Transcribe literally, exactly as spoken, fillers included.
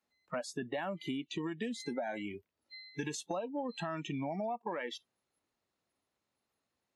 Press the down key to reduce the value. The display will return to normal operation.